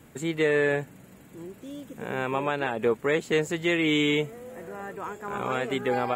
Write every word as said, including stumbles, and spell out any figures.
Consider. Nanti kita uh, Mama nak ada operation surgery. Aduh, doakan Mama. Mama tidur dengan